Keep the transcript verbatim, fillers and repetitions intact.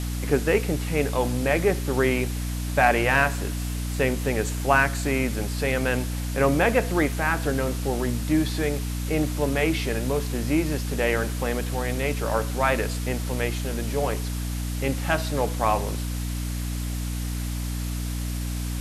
because they contain omega three fatty acids. Same thing as flax seeds and salmon. And omega three fats are known for reducing inflammation, and most diseases today are inflammatory in nature. Arthritis, inflammation of the joints, intestinal problems,